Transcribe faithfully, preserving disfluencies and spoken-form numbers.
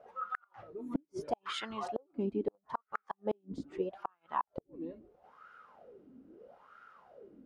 This station is located on top of the main street viaduct.